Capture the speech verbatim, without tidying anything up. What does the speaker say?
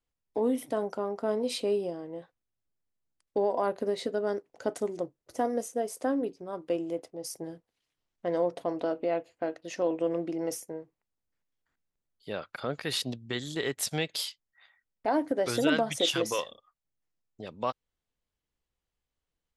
O yüzden kanka hani şey yani. O arkadaşa da ben katıldım. Sen mesela ister miydin ha belli etmesini? Hani ortamda bir erkek arkadaş olduğunu bilmesini. Ya kanka şimdi belli etmek Ya arkadaşlarına özel bir bahsetmesi. çaba. Ya